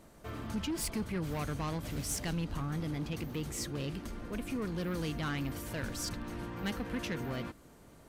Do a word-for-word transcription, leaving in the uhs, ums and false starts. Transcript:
Would you scoop your water bottle through a scummy pond and then take a big swig? What if you were literally dying of thirst? Michael Pritchard would.